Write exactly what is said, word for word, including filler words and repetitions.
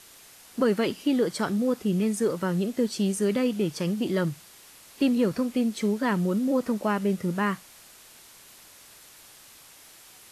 Bởi vậy khi lựa chọn mua thì nên dựa vào những tiêu chí dưới đây để tránh bị lầm. Tìm hiểu thông tin chú gà muốn mua thông qua bên thứ ba.